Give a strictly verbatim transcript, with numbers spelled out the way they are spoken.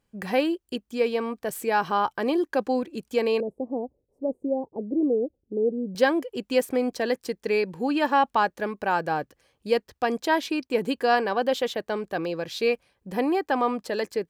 घै इत्ययं तस्याः अनिल् कपूर् इत्यनेन सह स्वस्य अग्रिमे मेरी जङ्ग् इत्यस्मिन् चलच्चित्रे भूयः पात्रं प्रादात्, यत् पञ्चाशीत्यधिक नवदशशतं तमे वर्षे धन्यतमं चलच्चित्रम्।